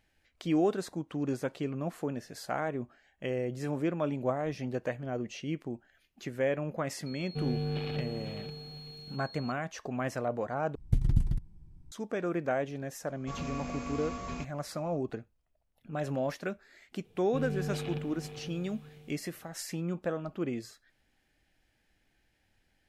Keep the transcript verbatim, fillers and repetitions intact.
que outras culturas aquilo não foi necessário, é, desenvolveram uma linguagem de determinado tipo, tiveram um conhecimento é, matemático mais elaborado, superioridade necessariamente de uma cultura em relação à outra. Mas mostra que todas essas culturas tinham esse fascínio pela natureza.